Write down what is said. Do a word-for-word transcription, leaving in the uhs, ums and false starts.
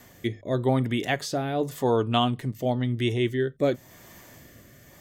are going to be exiled for non-conforming behavior, but